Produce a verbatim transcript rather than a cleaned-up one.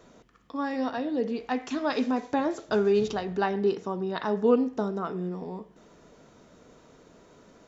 oh my god are you legit I cannot if my parents arrange like blind date for me right I won't turn up you know